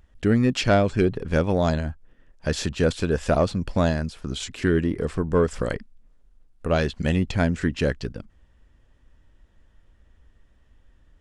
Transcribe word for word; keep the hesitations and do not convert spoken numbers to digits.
During the childhood of Evelina, I suggested a thousand plans for the security of her birthright, but I as many times rejected them.